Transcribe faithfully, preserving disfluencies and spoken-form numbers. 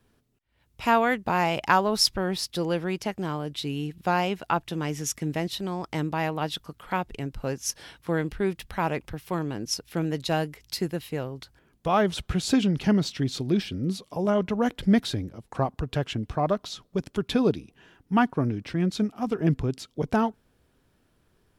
Powered by allosperse delivery technology, Vive optimizes conventional and biological crop inputs for improved product performance from the jug to the field. Vive's precision chemistry solutions allow direct mixing of crop protection products with fertility, micronutrients, and other inputs without